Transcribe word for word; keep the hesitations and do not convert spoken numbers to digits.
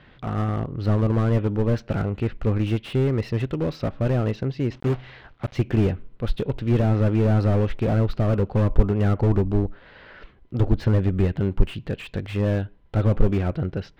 a vzal normálně webové stránky v prohlížeči, myslím, že to bylo Safari, ale nejsem si jistý, a cyklí. Prostě otvírá, zavírá záložky a neustále dokola po nějakou dobu, dokud se nevybije ten počítač. Takže takhle probíhá ten test.